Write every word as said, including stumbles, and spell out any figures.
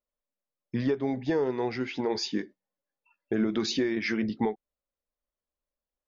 Il y a donc bien un enjeu financier, mais le dossier est juridiquement